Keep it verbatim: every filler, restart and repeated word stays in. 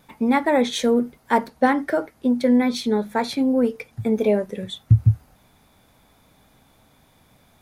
Nagara showed at Bangkok International Fashion Week, entre otros.